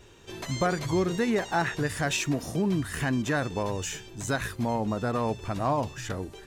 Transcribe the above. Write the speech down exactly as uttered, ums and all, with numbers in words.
بر گرده اهل خشم و خون خنجر باش، زخم آمده را پناه شو.